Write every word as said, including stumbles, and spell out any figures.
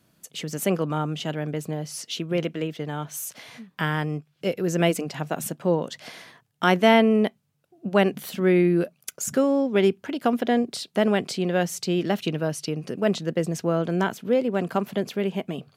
She was a single mum, she had her own business, she really believed in us, and it was amazing to have that support. I then went through school, really pretty confident, then went to university, left university and went into the business world, and that's really when confidence really hit me.